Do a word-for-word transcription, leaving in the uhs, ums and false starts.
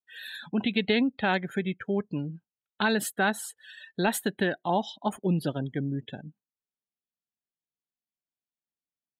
und die Gedenktage für die Toten, alles das lastete auch auf unseren Gemütern.